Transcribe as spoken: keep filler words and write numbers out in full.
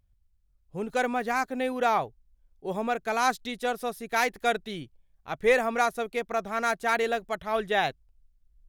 हुनकर मजाक नहि उड़ाउ। ओ हमर क्लास टीचरसँ सिकाइति करतीह आ फेर हमरासभकेँ प्रधानाचार्य लग पठाओल जायत।